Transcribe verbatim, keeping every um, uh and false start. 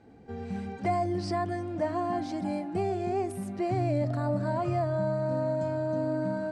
Дәл жаныңда жүремес пе қалғайым.